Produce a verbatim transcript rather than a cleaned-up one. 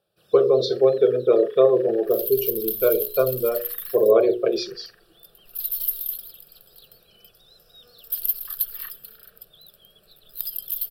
Fue consecuentemente adoptado como cartucho militar estándar por varios países.